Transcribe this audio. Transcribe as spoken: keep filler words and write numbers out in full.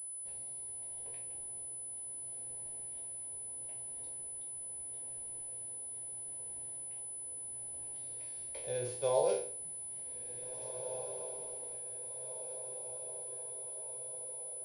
Install it.